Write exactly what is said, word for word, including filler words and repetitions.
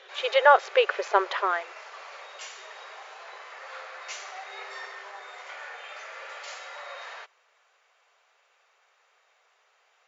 She did not speak for some time.